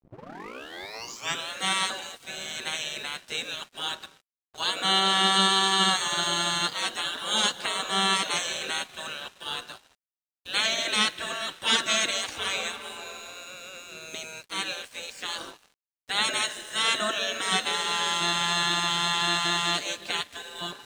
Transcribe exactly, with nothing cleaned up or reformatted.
أنزلناه في ليلة القدر وما أدراك ما ليلة القدر ليلة القدر خير من ألف شهر تنزل الملائكة